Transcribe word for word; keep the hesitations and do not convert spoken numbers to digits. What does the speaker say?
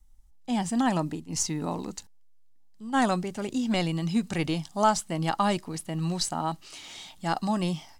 Eihän se Nylon Beatin syy ollut. Nylon Beat oli ihmeellinen hybridi lasten ja aikuisten musaa, ja moni